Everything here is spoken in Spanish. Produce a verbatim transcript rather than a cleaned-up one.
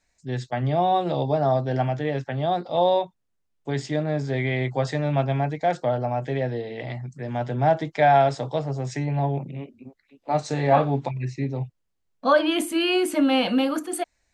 de español o bueno, de la materia de español o cuestiones de ecuaciones matemáticas para la materia de, de matemáticas o cosas así, no, no sé, O- algo parecido. Oye, sí, se me, me gusta esa.